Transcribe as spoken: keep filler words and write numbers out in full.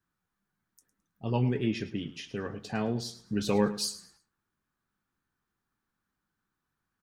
Along the Asia beach there are hotels, resorts,